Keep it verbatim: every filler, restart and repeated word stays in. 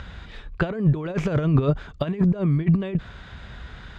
कारण डोळ्याचा रंग अनेकदा मिडनाईट